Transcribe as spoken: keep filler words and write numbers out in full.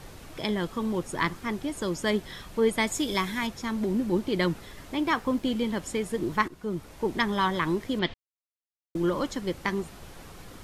L không một dự án Phan Thiết Dầu Giây với giá trị là hai trăm bốn mươi tư tỷ đồng. Lãnh đạo công ty liên hợp xây dựng Vạn Cường cũng đang lo lắng khi mà lỗ cho việc tăng